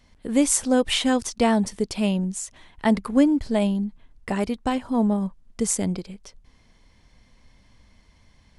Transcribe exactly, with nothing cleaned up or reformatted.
This slope shelved down to the Thames, and Gwynplaine, guided by Homo, descended it.